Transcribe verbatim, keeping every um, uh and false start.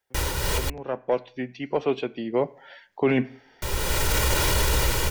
un rapporto di tipo associativo con il